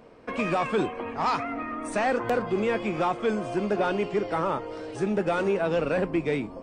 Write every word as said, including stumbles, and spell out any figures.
की गाफिल, हाँ, सैर कर दुनिया की गाफिल, जिंदगानी फिर कहाँ, जिंदगानी अगर रह भी गई